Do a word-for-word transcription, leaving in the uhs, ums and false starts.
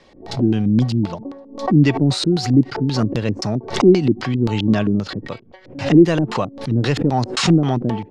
de Midi Vent, une des penseuses les plus intéressantes et les plus originales de notre époque. Elle est à la fois une référence fondamentale du